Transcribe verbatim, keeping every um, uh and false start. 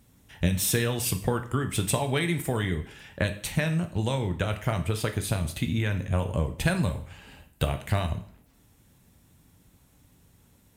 and sales support groups. It's all waiting for you at ten low dot com, just like it sounds, T E N L O, ten low dot com.